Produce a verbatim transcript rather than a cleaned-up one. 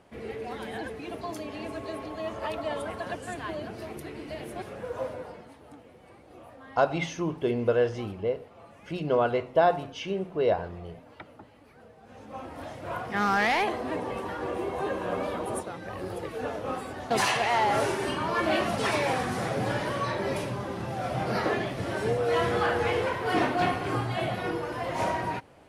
This beautiful lady with this live, I know, such a privilege. Ha vissuto in Brasile fino all'età di cinque anni. All right.